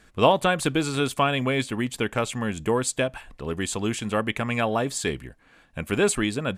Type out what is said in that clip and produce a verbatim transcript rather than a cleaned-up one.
With all types of businesses finding ways to reach their customers' doorstep, Delivery Solutions are becoming a lifesaver. And for this reason, a